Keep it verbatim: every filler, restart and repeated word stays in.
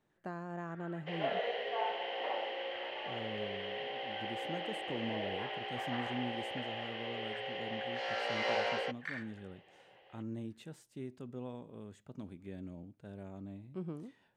ta rána nehojí? Když jsme to zkoumali, protože samozřejmě, když jsme zahajovali léčbu jednotlivých pacientů, tak jsme se na to zaměřili. A nejčastěji to bylo špatnou hygienou té rány, mm-hmm.